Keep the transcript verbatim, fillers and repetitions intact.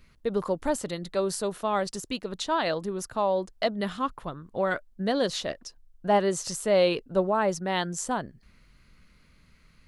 Biblical precedent goes so far as to speak of a child who was called Ebne Hakwam, or Meleshet, that is to say, the wise man's son.